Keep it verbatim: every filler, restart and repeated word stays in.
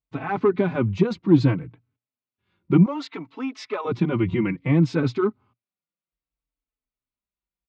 Africa have just presented the most complete skeleton of a human ancestor